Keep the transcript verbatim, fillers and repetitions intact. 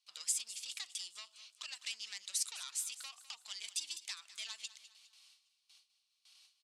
modo significativo con l'apprendimento scolastico o con le attività della vita.